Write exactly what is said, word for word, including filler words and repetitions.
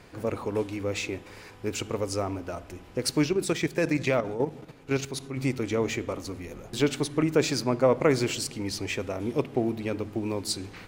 w archeologii właśnie przeprowadzamy daty. Jak spojrzymy, co się wtedy działo, w Rzeczpospolitej to działo się bardzo wiele. Rzeczpospolita się zmagała prawie ze wszystkimi sąsiadami, od południa do północy.